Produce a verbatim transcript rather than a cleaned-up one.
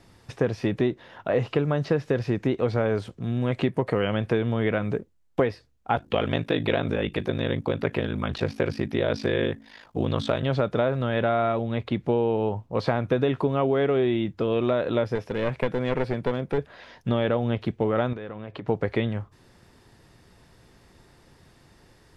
Manchester City, es que el Manchester City, o sea, es un equipo que obviamente es muy grande, pues actualmente es grande, hay que tener en cuenta que el Manchester City hace unos años atrás no era un equipo, o sea, antes del Kun Agüero y todas la- las estrellas que ha tenido recientemente, no era un equipo grande, era un equipo pequeño.